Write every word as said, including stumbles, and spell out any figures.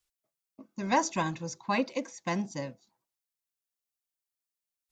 The restaurant was quite expensive.